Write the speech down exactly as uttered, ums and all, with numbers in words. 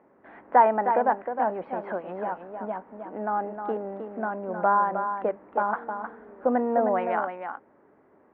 ใจมันก็แบบอยากอยู่เฉยๆอยากอยากนอนกินนอนอยู่บ้านเก็บปะคือมันเหนื่อยอ่ะ